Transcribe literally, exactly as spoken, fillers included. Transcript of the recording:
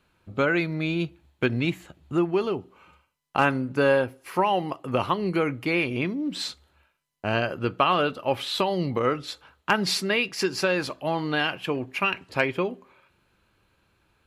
Bury Me Beneath the Willow. And uh, from The Hunger Games, uh, The Ballad of Songbirds and Snakes, it says on the actual track title.